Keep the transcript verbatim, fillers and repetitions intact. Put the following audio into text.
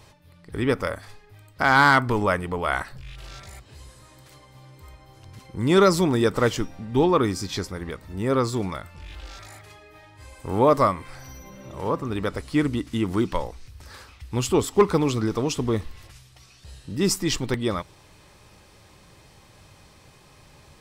Ребята. А, была не была. Неразумно я трачу доллары, если честно, ребят. Неразумно. Вот он. Вот он, ребята, Кирби и выпал. Ну что, сколько нужно для того, чтобы... десять тысяч мутагенов.